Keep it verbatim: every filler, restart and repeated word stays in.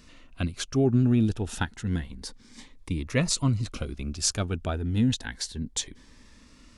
An extraordinary little fact remains: the address on his clothing discovered by the merest accident too.